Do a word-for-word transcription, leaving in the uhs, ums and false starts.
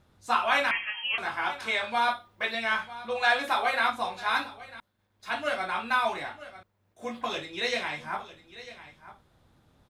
สระว่ายน้ำนะครับเคลมว่าเป็นยังไงโรงแรมที่สระว่ายน้ำสองชั้นชั้นเมื่อกับน้ำเน่าเนี่ยคุณเปิดอย่างนี้ได้ยังไงครับ